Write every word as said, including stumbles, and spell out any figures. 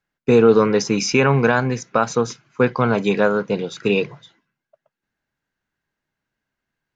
Pero donde se hicieron grandes pasos fue con la llegada de los griegos.